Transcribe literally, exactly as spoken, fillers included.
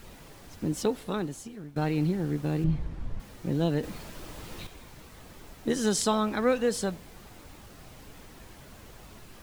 It's been so fun to see everybody and hear everybody. We love it. This is a song, I wrote this a